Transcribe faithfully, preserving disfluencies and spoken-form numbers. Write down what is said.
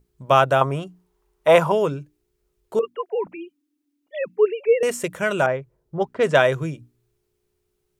बादामी, ऐहोल, कुर्तुकोटी ऐं पुलिगेरे सिखण लाइ मुख्य जाइ हुई।